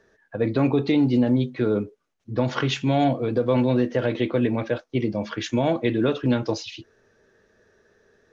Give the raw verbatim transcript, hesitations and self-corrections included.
avec d'un côté une dynamique euh, d'enfrichement, euh, d'abandon des terres agricoles les moins fertiles et d'enfrichement, et de l'autre une intensification